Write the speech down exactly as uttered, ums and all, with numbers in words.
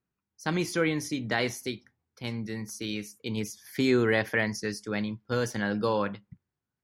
Some historians see deistic tendencies in his few references to an impersonal God.